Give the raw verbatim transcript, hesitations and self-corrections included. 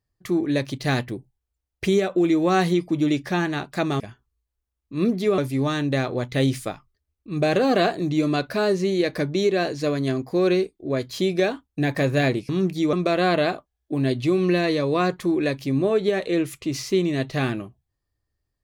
laki tatu. Pia uliwahi kujulikana kama mji wa viwanda wa taifa. Mbarara ndiyo makazi ya kabila za Wanyankore, Wachiga na kadhalika. Mji wa Mbarara una jumla ya watu laki moja elfu tisini na tano.